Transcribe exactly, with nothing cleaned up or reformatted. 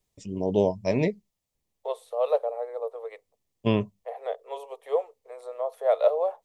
في الموضوع، فاهمني؟ بص هقول لك على حاجه لطيفه جدا. امم. احنا نظبط يوم ننزل نقعد فيه على القهوه،